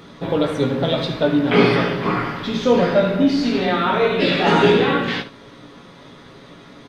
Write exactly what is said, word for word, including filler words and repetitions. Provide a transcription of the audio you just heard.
Popolazione, per la cittadinanza. Ci sono tantissime aree in Italia